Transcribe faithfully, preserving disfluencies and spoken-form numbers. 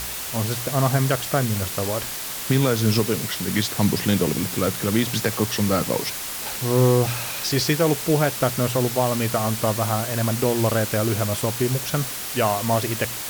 On se sitten Anaheim Ducks tai Minnesota. Millaisen sopimuksen tekisit Hampus Lindholmille tällä hetkellä? viisi pilkku kaksi on tämä kausi. Uh, siis siitä on ollut puhetta, että ne olisi ollut valmiita antaa vähän enemmän dollareita ja lyhyemmän sopimuksen. Ja mä olisin itse